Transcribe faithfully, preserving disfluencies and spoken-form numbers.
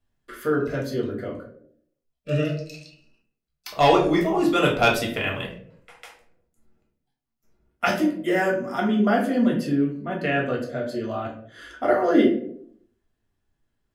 Prefer Pepsi over Coke. Mm-hmm. Oh, we've always been a Pepsi family. I think, yeah, I mean, my family too. My dad likes Pepsi a lot. I don't really...